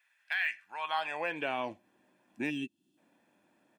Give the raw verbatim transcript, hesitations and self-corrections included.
Hey, roll down your window.